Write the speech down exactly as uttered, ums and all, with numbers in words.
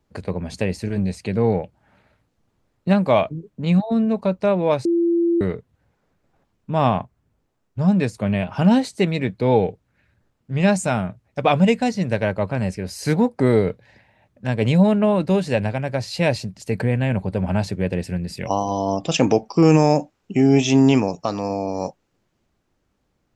クとかもしたりするんですけど、なんか、日本の方はすぐ、まあ、なんですかね、話してみると、皆さん、やっぱアメリカ人だからかわかんないですけど、すごく、なんか日本の同士ではなかなかシェアし、してくれないようなことも話してくれたりするんですよ。ああ、確かに僕の友人にも、あの